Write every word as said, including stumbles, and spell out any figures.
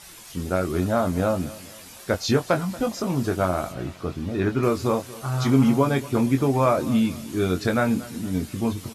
있습니다. 왜냐하면 그러니까 지역 간 형평성 문제가 있거든요. 예를 들어서 아. 지금 이번에 경기도가 이 재난 기본소득